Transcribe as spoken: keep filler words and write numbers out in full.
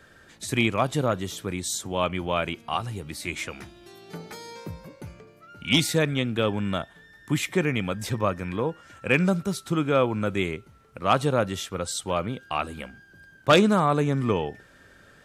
శ్రీ రాజరాజేశ్వరి స్వామివారి ఆలయ విశేషం. ఈశాన్యంగా ఉన్న పుష్కరిణి మధ్య భాగంలో రెండంతస్తులుగా ఉన్నదే రాజరాజేశ్వర స్వామి ఆలయం. పైన ఆలయంలో